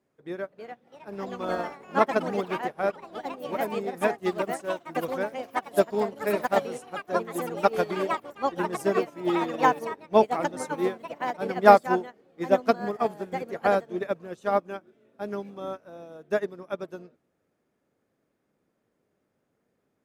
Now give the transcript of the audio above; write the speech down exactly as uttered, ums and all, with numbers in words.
كبيرة أنهم ما قدموا الاتحاد، وأن هذه اللمسة الوفاء تكون خير حافز حتى النقابيين اللي مازالوا في موقع المسؤولية، أنهم يعرفوا إذا قدموا الأفضل للاتحاد ولأبناء شعبنا أنهم دائما وأبدا